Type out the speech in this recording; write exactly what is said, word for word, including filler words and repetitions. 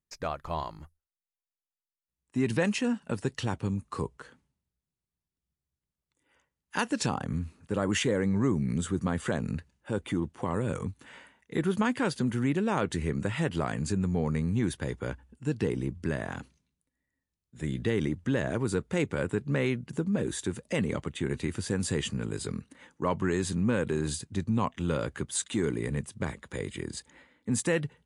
dot com. The Adventure of the Clapham Cook. At the time that I was sharing rooms with my friend Hercule Poirot, it was my custom to read aloud to him the headlines in the morning newspaper, the Daily Blair. The Daily Blair was a paper that made the most of any opportunity for sensationalism. Robberies and murders did not lurk obscurely in its back pages. Instead,